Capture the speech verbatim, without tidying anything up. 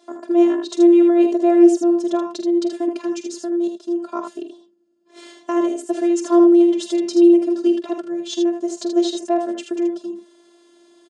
Command to enumerate the various modes adopted in different countries for making coffee. That is the phrase commonly understood to mean the complete preparation of this delicious beverage for drinking.